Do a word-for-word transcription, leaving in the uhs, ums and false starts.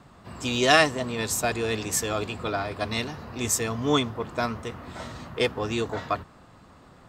actividades de aniversario del Liceo Agrícola de Canela, liceo muy importante. He podido compartir